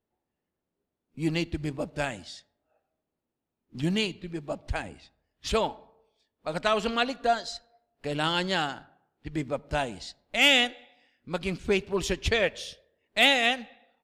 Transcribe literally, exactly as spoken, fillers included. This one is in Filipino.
You need to be baptized. You need to be baptized. So, pagkatapos ng maligtas, kailangan niya to be baptized. And, maging faithful sa church. And,